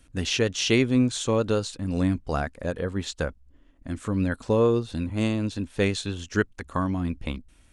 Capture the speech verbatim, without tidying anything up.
They shed shavings, sawdust, and lampblack at every step, and from their clothes and hands and faces dripped the carmine paint.